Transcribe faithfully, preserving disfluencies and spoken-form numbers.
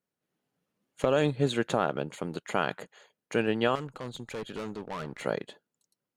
Following his retirement from the track, Trintignant concentrated on the wine trade.